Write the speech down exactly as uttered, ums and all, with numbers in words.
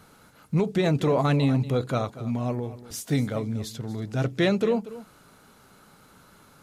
Nu pentru a ne împăca cu malul stâng al mistrului, dar pentru